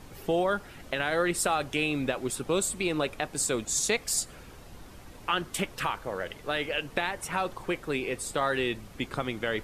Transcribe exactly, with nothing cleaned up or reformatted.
four, and I already saw a game that was supposed to be in like episode six on TikTok already. Like, that's how quickly it started becoming very